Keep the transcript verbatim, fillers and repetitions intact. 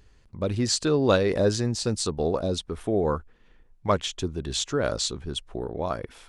but he still lay as insensible as before, much to the distress of his poor wife.